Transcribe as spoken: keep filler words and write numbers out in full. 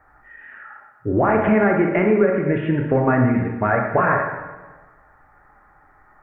Why can't I get any recognition for my music, Mike? Why?